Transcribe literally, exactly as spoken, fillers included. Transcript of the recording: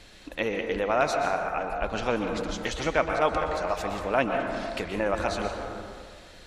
eh, elevadas a, a, al Consejo de Ministros. Esto es lo que ha pasado, para que salga feliz Bolaños, que viene de bajarse los...